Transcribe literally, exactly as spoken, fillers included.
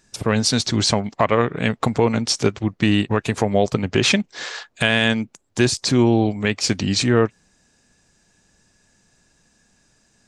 for instance, to some other components that would be working for malt inhibition. And this tool makes it easier